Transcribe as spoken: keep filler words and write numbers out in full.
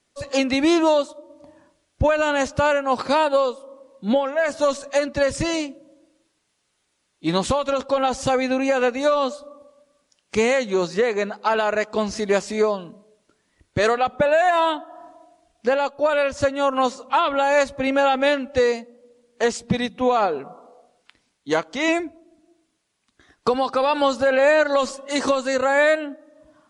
individuos puedan estar enojados, molestos entre sí, y nosotros con la sabiduría de Dios, que ellos lleguen a la reconciliación. Pero la pelea de la cual el Señor nos habla es primeramente espiritual. Y aquí, como acabamos de leer, los hijos de Israel